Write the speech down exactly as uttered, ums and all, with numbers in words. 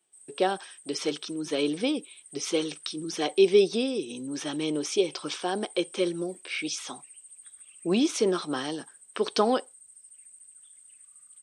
Le cas de celle qui nous a élevés, de celle qui nous a éveillés et nous amène aussi à être femmes est tellement puissant. Oui, c'est normal. Pourtant,